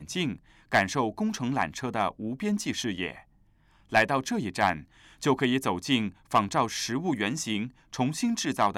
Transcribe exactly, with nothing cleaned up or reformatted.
镜，感受工程缆车的无边际视野。来到这一站，就可以走进仿照实物原型重新制造的